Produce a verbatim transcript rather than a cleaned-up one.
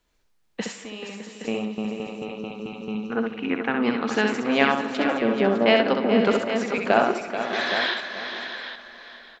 Sí, sí, porque yo también, o sea, sí me llama mucho la atención leer documentos clasificados.